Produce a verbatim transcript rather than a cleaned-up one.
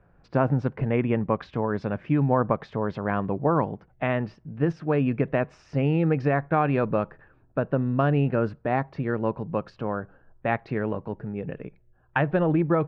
dozens of Canadian bookstores, and a few more bookstores around the world. And this way you get that same exact audiobook, but the money goes back to your local bookstore, back to your local community. I've been a Libro